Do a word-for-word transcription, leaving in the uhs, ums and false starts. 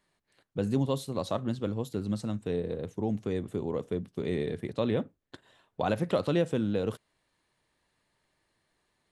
بس دي متوسط الاسعار بالنسبه للهوستلز مثلا في في روم في في أورو- في في, في ايطاليا. وعلى فكره ايطاليا في الرخ...